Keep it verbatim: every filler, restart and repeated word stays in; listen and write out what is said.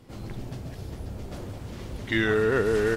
Grrr.